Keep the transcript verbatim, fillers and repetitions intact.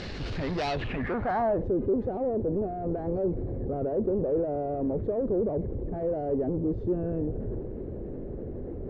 Hiện giờ chú Sáu chú Sáu cũng đang là để chuẩn bị là một số thủ tục hay là dặn